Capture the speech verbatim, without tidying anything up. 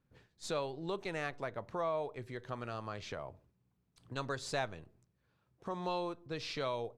So look and act like a pro if you're coming on my show. Number seven, promote the show